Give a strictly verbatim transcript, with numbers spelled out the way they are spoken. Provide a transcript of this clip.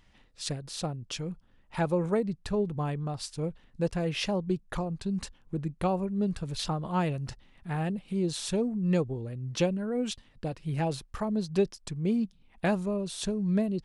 said Sancho, have already told my master that I shall be content with the government of some island, and he is so noble and generous that he has promised it to me ever so many